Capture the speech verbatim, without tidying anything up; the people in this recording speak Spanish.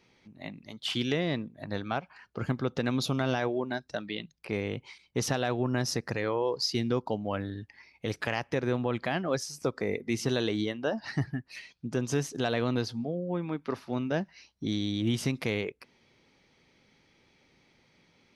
en, en Chile, en, en el mar. Por ejemplo, tenemos una laguna también, que esa laguna se creó siendo como el, el cráter de un volcán, o eso es lo que dice la leyenda. Entonces, la laguna es muy, muy profunda y dicen que